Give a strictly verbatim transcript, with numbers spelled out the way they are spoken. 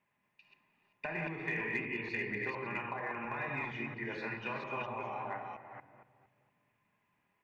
Tali due feudi, in seguito, non appaiono mai disgiunti da San Giorgio a Novara.